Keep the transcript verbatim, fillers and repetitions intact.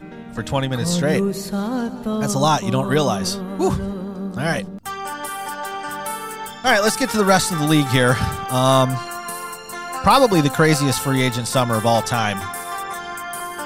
for twenty minutes straight. That's a lot. You don't realize. Whew. All right. All right, let's get to the rest of the league here. Um, probably the craziest free agent summer of all time.